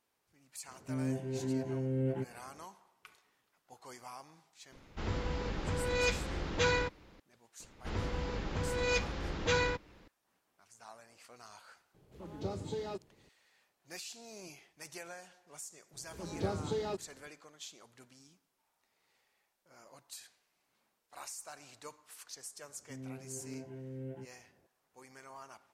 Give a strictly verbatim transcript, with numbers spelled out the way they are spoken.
Milí přátelé, ještě jednou dobré ráno. Pokoj vám všem, nebo případně na vzdálených vlnách. Dnešní neděle vlastně uzavírá předvelikonoční období. Od prastarých dob v křesťanské tradici je pojmenována